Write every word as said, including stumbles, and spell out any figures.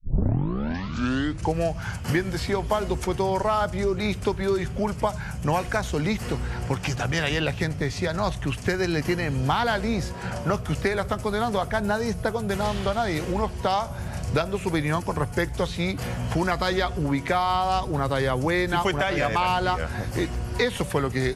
Como bien decía Osvaldo, fue todo rápido, listo, pido disculpas, no al caso, listo. Porque también ayer la gente decía, no, es que ustedes le tienen mal a Liz, no, es que ustedes la están condenando. Acá nadie está condenando a nadie, uno está dando su opinión con respecto a si fue una talla ubicada, una talla buena, sí, una talla, talla mala. Eh, eso fue lo que,